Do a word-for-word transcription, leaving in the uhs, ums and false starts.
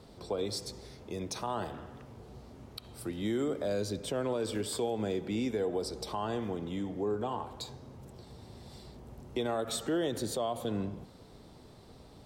placed in time. For you, as eternal as your soul may be, there was a time when you were not. In our experience, it's often